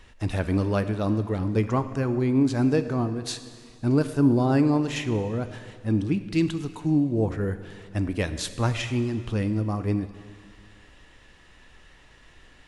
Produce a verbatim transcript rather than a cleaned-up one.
And having alighted on the ground, they dropped their wings and their garments, and left them lying on the shore, and leaped into the cool water, and began splashing and playing about in it.